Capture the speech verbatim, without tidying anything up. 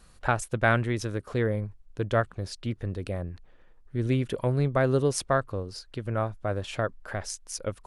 Past the boundaries of the clearing, the darkness deepened again, relieved only by little sparkles given off by the sharp crests of